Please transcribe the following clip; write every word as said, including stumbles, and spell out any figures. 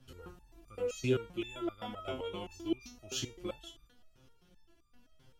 però sí amplia la gamma de valors d'ús possibles